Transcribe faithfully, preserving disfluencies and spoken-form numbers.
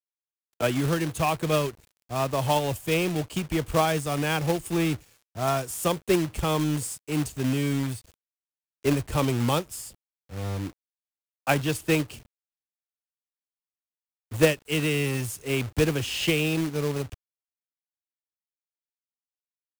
Uh, you heard him talk about uh, the Hall of Fame. We'll keep you apprised on that. Hopefully uh, something comes into the news in the coming months. Um, I just think that it is a bit of a shame that over the